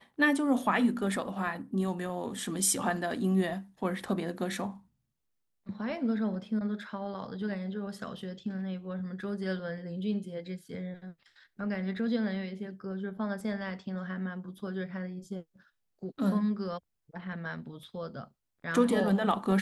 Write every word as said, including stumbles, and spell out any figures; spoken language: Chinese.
那就是华语歌手的话，你有没有什么喜欢的音乐或者是特别的歌手？华语歌手我听的都超老的，就感觉就是我小学听的那一波，什么周杰伦、林俊杰这些人。然后感觉周杰伦有一些歌，就是放到现在听都还蛮不错，就是他的一些古风嗯，歌还蛮不错的。然周杰伦后的老歌